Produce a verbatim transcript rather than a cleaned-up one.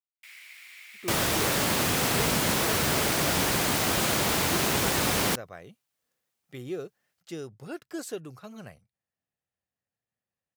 जाबाय। बेयो जोबोद गोसो दुंखांहोनाय!